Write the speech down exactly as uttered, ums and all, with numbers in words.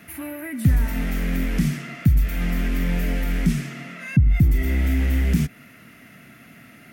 For a drive.